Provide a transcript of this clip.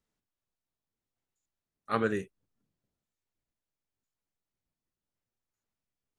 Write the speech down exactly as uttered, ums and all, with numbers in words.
عمل ايه؟